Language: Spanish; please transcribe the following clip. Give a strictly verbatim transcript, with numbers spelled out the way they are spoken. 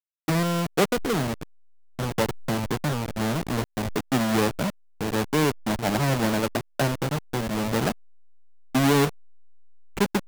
Otra pregunta importante también y bastante curiosa, pero que nos vamos a demorar bastante respondiéndola, y es ¿qué te